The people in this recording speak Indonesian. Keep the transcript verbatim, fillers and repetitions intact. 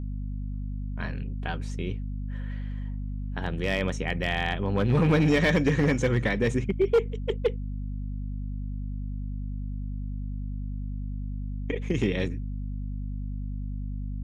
Mantap sih. Alhamdulillah ya masih ada momen-momennya. Jangan sampai kada sih. Iya.